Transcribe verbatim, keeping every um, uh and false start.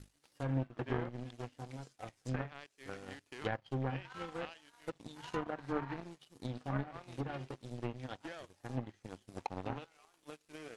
sosyal medyada gördüğümüz yaşamlar aslında e, gerçeği yansıyor ve hep iyi şeyler gördüğümüz için insanlar biraz da iğreniyor açıkçası. Sen ne düşünüyorsun bu konuda?